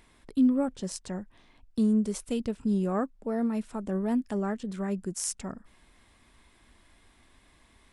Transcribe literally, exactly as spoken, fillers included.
in Rochester, in the state of New York, where my father ran a large dry goods store.